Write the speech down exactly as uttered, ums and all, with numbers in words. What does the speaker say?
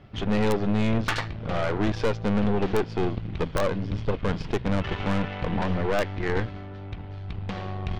The nails and these, uh, I recessed them in a little bit so the buttons and stuff aren't sticking out the front. I'm on the rack gear.